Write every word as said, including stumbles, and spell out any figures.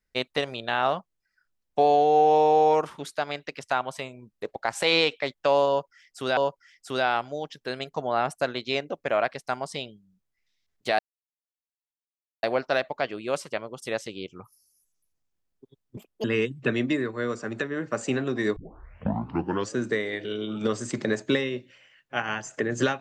he terminado por justamente que estábamos en época seca y todo, sudaba, sudaba mucho, entonces me incomodaba estar leyendo, pero ahora que estamos en ya de vuelta a la época lluviosa, ya me gustaría seguirlo. Play, también videojuegos. A mí también me fascinan los videojuegos. Lo conoces del, no sé si tenés Play, ah, si tenés laptop.